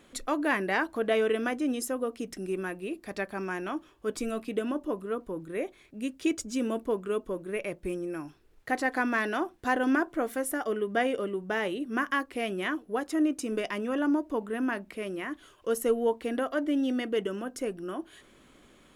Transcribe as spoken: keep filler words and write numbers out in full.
Kit oganda koda yore ma ji nyisogo kit ngimagi, kata kamano, oting'o kido mopogore opogore gi kit ji mopogore opogore e pinyno. Kata kamano, paro ma Profesa Olubai Olubai ma a Kenya wacho ni timbe anyuola mopogore mag Kenya osewuok kendo odhi nyime bedo motegno